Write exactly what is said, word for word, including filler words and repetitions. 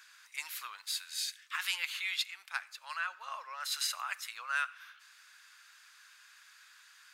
influences having a huge impact on our world, on our society, on our